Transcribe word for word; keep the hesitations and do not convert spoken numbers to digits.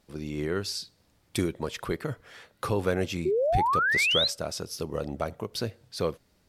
over the years do it much quicker. Cove Energy picked up distressed assets that were in bankruptcy. So